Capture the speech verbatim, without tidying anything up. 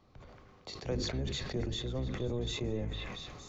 тетрадь смерти первый сезон первая серия